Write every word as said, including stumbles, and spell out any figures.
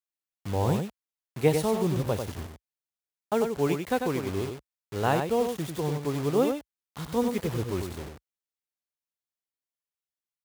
মই গেছৰ গোন্ধ পাইছিলোঁ আৰু পৰীক্ষা কৰিবলৈ লাইটৰ চুইচটো অন কৰিবলৈ আতংকিত হৈ পৰিছিলোঁ।